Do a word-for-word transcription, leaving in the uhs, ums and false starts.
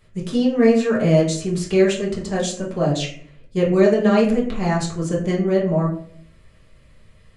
The keen razor edge seemed scarcely to touch the flesh, yet where the knife had passed was a thin red mark